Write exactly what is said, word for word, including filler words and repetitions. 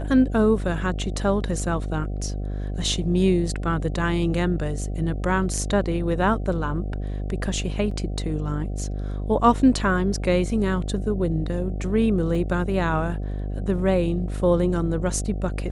and over had she told herself that, as she mused by the dying embers in a brown study without the lamp because she hated two lights, or oftentimes gazing out of the window dreamily by the hour at the rain falling on the rusty bucket